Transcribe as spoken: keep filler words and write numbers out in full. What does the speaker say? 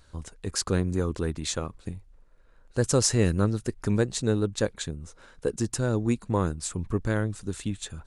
exclaimed the old lady sharply. "Let us hear none of the conventional objections that deter weak minds from preparing for the future